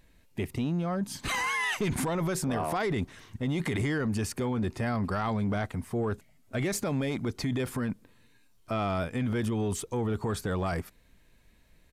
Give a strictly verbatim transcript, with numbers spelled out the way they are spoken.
fifteen yards in front of us, and wow. they're fighting. And you could hear them just going to town, growling back and forth. I guess they'll mate with two different uh, individuals over the course of their life.